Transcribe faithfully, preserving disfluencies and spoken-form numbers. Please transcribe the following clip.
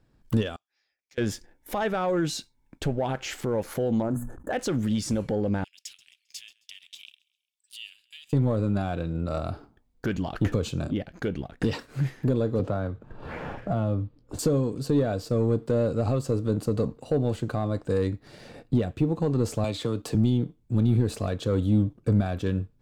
Yeah. Because five hours to watch for a full month, that's a reasonable amount of time to dedicate. Yeah. Anything more than that, and uh, good luck. You're pushing it. Yeah, good luck. Yeah, good luck with time. Um, so, so yeah, so with the, the House Husband, so the whole motion comic thing, yeah, people called it a slideshow. To me, when you hear slideshow, you imagine